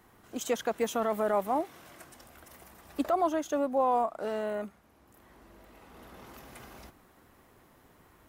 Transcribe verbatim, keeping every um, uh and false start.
i ścieżkę pieszo-rowerową. I to może jeszcze by było yy,